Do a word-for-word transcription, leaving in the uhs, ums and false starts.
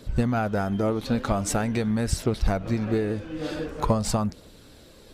یه معدندار بتونه کانسنگ مس رو تبدیل به کنسانت